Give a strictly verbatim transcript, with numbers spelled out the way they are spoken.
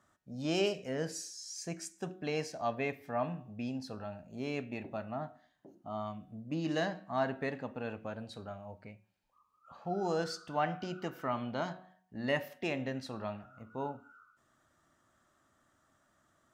A is sixth place away from B ன்னு சொல்றாங்க. A எப்படி இருப்பார்னா B ல ஆறு பேருக்கு அப்புறம் இருப்பாருன்னு சொல்றாங்க. Okay. Who is twentieth from the left end ன்னு சொல்றாங்க. இப்போ